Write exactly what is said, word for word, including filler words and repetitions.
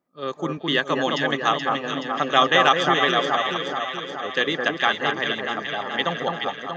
เอ่อ คุณปิยะกมล ใช่ไหมครับ ทางเราได้รับช่วยไว้แล้วครับ เดี๋ยวจะรีบจัดการให้ภายใน หนึ่ง สัปดาห์ ไม่ต้องห่วงครับ